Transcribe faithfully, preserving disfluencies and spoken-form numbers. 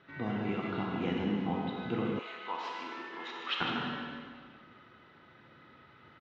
barvjakam jedan od brojnih gostiju u pustoštanju.